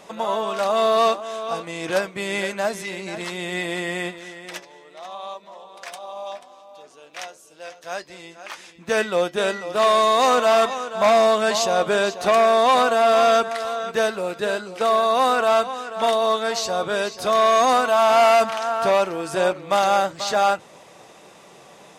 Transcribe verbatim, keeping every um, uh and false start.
مولا امیر بی نظیری مولا مولا جز نسل قدیم دل و دل دارم ماه شب تارم دل و دل دارم ماه شب تارم تا روز محشر